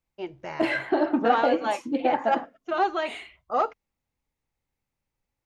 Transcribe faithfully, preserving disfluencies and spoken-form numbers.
and bad. So I was Right, like, yeah. so, so I was like, okay.